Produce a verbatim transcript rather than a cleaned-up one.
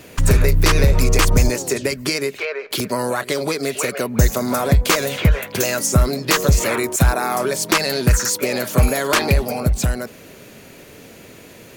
Till they feel it, D J spin this till they get it. Keep on rocking with me, take a break from all that killing. Play on something different, say they tired of all that spinning. Let's just spinning from that ring, they wanna turn up.